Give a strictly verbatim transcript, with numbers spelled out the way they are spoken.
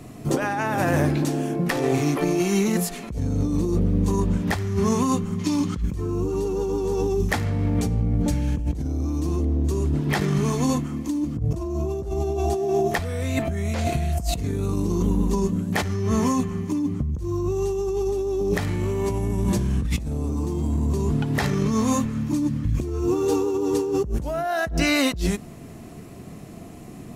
back, baby, it's you, you, you, you, you, baby, it's you, you, you, you, what did you